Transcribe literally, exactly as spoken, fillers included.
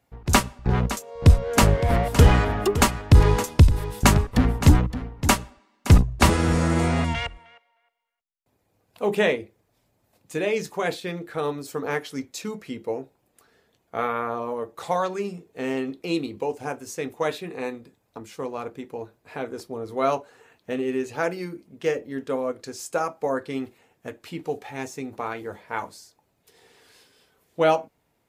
Okay, today's question comes from actually two people. Uh, Carly and Amy both have the same question, and I'm sure a lot of people have this one as well. And it is, how do you get your dog to stop barking at people passing by your house? Well,